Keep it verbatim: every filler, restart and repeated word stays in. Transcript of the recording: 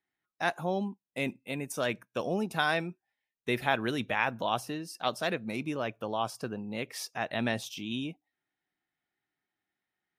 at home. And, and it's like the only time they've had really bad losses outside of maybe like the loss to the Knicks at M S G.